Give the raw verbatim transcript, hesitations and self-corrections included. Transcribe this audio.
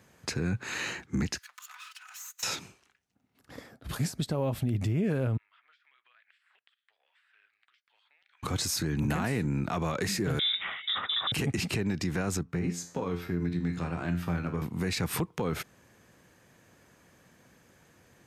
mitgebracht hast. Du bringst mich da aber auf eine Idee. Ähm, haben wir schon mal über einen Football-Film gesprochen? Um Gottes Willen, nein. Aber ich, äh, ich kenne diverse Baseball-Filme, die mir gerade einfallen. Aber welcher Football-Film?